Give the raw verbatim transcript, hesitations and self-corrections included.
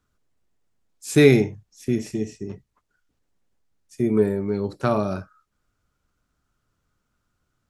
Sí, sí, sí, sí. Sí, me, me gustaba.